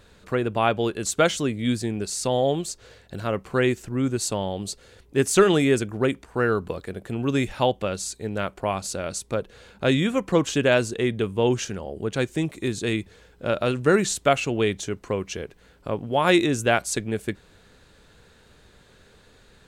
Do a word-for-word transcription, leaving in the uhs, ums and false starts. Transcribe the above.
Pray the Bible, especially using the Psalms and how to pray through the Psalms. It certainly is a great prayer book, and it can really help us in that process. But uh, you've approached it as a devotional, which I think is a a very special way to approach it. Uh, why is that significant?